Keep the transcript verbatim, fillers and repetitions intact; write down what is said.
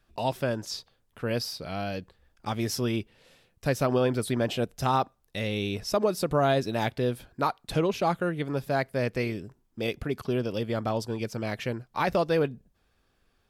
offense, Chris. Uh, obviously, Ty'Son Williams, as we mentioned at the top, a somewhat surprise inactive. Not total shocker, given the fact that they made it pretty clear that Le'Veon Bell was going to get some action. I thought they would